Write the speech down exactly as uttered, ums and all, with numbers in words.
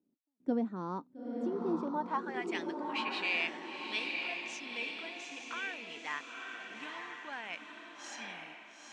各位好，今天熊猫太后要讲的故事是《没关系没关系二》里的妖怪喜